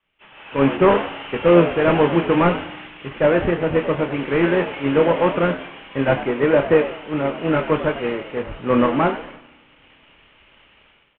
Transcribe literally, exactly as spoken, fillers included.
contó que todos esperamos mucho más, es que a veces hace cosas increíbles y luego otras en las que debe hacer una, una cosa que, que es lo normal,